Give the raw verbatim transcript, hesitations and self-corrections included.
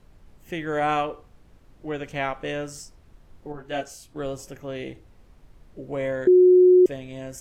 figure out where the cap is, or that's realistically where thing is.